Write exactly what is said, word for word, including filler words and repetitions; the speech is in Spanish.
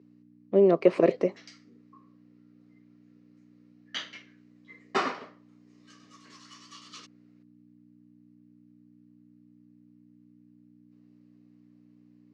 Uy, no, qué fuerte.